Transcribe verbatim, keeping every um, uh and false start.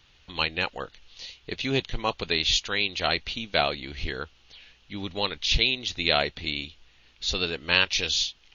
my network. If you had come up with a strange I P value here, you would want to change the I P so that it matches